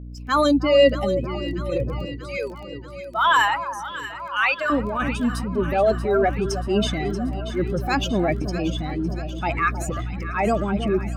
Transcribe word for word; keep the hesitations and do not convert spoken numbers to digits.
talented and that you're really good at what you do. But I don't want you to develop your reputation, your professional reputation, by accident. I don't want you